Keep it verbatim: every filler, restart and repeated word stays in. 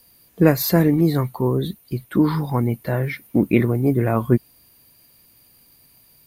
La salle mise en cause est toujours en étage ou éloignée de la rue.